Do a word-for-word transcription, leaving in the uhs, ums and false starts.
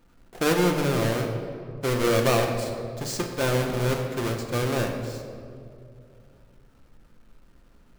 Quarter of an hour, or thereabouts, to sit down or to rest our legs.